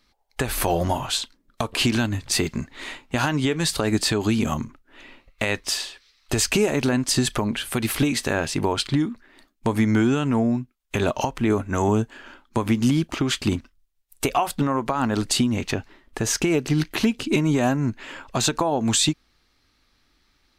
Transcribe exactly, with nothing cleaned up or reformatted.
der former os, og kilderne til den. Jeg har en hjemmestrikket teori om, at der sker et eller andet tidspunkt for de fleste af os i vores liv, hvor vi møder nogen eller oplever noget, hvor vi lige pludselig, det er ofte når du er barn eller teenager, der sker et lille klik ind i hjernen, og så går musik